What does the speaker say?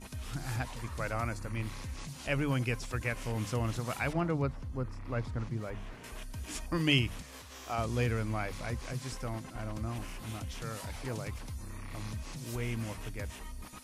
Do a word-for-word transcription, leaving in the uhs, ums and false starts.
I have to be quite honest. I mean, everyone gets forgetful and so on and so forth. I wonder what, what life's going to be like for me uh, later in life. I, I just don't, I don't know. I'm not sure. I feel like I'm way more forgetful.